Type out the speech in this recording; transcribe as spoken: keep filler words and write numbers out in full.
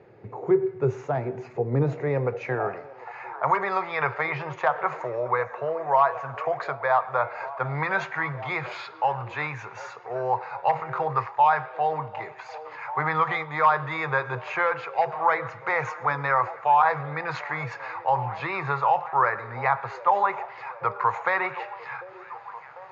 Equip the saints for ministry and maturity. And we've been looking at Ephesians chapter four, where Paul writes and talks about the, the ministry gifts of Jesus, or often called the fivefold gifts. We've been looking at the idea that the church operates best when there are five ministries of Jesus operating: the apostolic, the prophetic,